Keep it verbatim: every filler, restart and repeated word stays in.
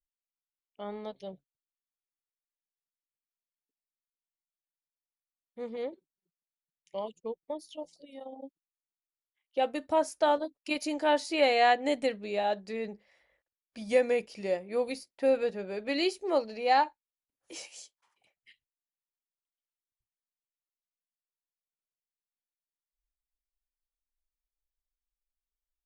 Anladım. Hı hı. Aa, çok masraflı ya. Ya bir pasta alıp geçin karşıya ya. Nedir bu ya? Düğün bir yemekli. Yok is- tövbe tövbe. Böyle iş mi olur ya?